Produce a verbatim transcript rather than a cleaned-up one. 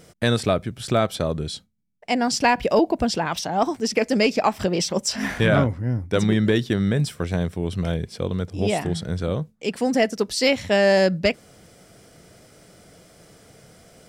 En dan slaap je op een slaapzaal dus. En dan slaap je ook op een slaapzaal. Dus ik heb het een beetje afgewisseld. Ja, oh, ja. Daar moet je een beetje een mens voor zijn volgens mij. Hetzelfde met hostels ja. en zo. Ik vond het het op zich... Uh, back...